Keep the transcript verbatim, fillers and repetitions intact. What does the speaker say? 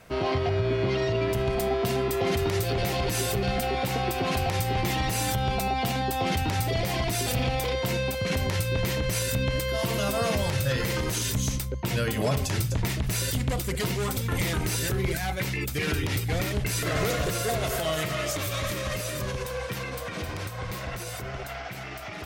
No, you want to. Keep up the good work, and there you have it. There you go. With the qualifying.